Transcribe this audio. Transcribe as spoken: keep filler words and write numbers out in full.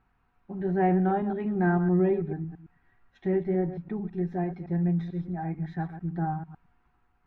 Unter seinem neuen Ringnamen Raven stellte er die dunkle Seite der menschlichen Eigenschaften dar.